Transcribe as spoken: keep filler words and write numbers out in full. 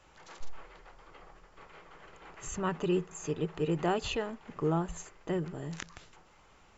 смотреть телепередачу глаз тв